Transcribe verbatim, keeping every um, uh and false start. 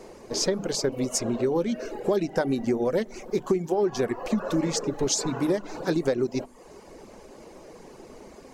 Sempre servizi migliori, qualità migliore e coinvolgere più turisti possibile a livello di